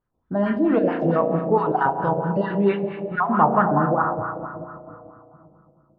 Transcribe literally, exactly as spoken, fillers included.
Nigeria ji ọgwụgwọ ụlọ atọ merie na mgbakọ na mwakpo.